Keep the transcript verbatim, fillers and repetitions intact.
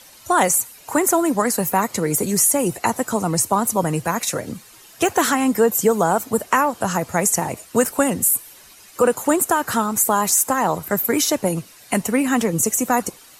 Plus, Quince only works with factories that use safe, ethical, and responsible manufacturing. Get the high-end goods you'll love without the high price tag with Quince. Go to quince.com slash style for free shipping and three hundred sixty-five